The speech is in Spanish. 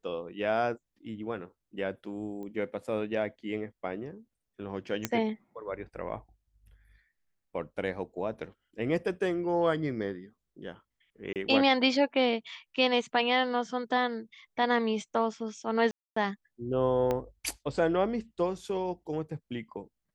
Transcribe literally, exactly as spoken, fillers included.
todo. Ya, y bueno, ya tú, yo he pasado ya aquí en España, en los ocho años que tengo, Sí. por varios trabajos, por tres o cuatro. En este tengo año y medio, ya. Eh, Y igual, me han dicho que, que en España no son tan, tan amistosos, o no es verdad. no, o sea, no amistoso, ¿cómo te explico?